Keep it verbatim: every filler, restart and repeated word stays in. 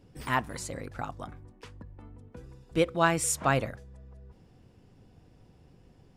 adversary problem. Bitwise Spider.